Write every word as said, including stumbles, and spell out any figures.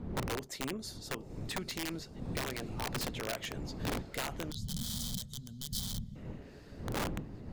both teams, so two teams going in opposite directions. Gotham